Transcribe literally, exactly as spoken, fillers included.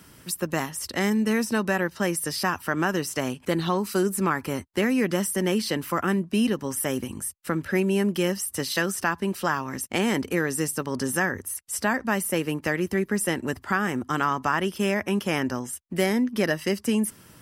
It's the best, and there's no better place to shop for Mother's Day than Whole Foods Market. They're your destination for unbeatable savings, from premium gifts to show-stopping flowers and irresistible desserts. Start by saving thirty-three percent with Prime on all body care and candles. Then get a fifteen